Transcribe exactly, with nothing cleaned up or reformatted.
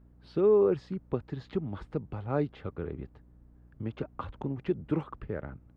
سٲرسٕے پٔتھرِس چھِ مستہٕ بلاے چھٔکرٲوِتھ۔ مےٚ چھِ اتھ کُن وُچھِتھ درٛۅکھ پھیران۔